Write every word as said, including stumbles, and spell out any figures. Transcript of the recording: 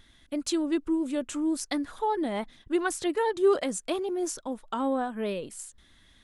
Until we prove your truth and honor, we must regard you as enemies of our race.